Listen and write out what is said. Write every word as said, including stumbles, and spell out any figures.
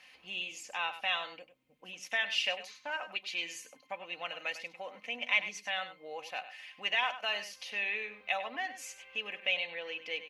He's uh, found he's found shelter, which is probably one of the most important things, and he's found water. Without those two elements, he would have been in really deep